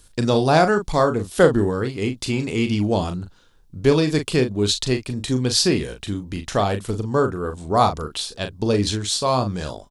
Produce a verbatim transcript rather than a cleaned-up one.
In the latter part of February eighteen eighty-one, Billy the Kid was taken to Mesilla to be tried for the murder of Roberts at Blazer's sawmill.